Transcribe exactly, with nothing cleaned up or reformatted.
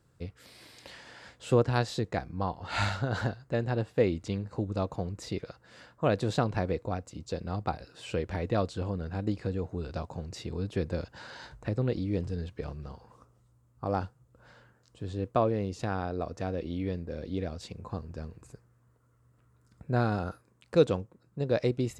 说他是感冒，但是他的肺已经呼不到空气了。后来就上台北挂急诊，然后把水排掉之后呢，他立刻就呼得到空气。我就觉得台东的医院真的是不要闹。好啦，就是抱怨一下老家的医院的医疗情况这样子。那各种那个 A B C